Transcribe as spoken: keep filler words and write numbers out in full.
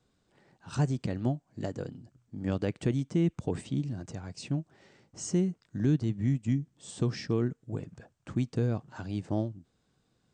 radicalement la donne. Mur d'actualité, profil, interaction, c'est le début du social web. Twitter arrivant